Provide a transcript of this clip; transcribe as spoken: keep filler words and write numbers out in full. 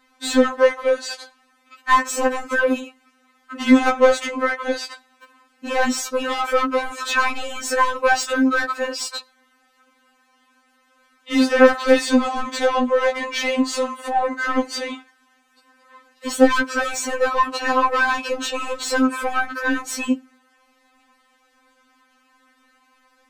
Serve breakfast at seven thirty. Do you have Western breakfast? Yes, we offer both Chinese and Western breakfast. Is there a place in the hotel where I can change some foreign currency? Is there a place in the hotel where I can change some foreign currency?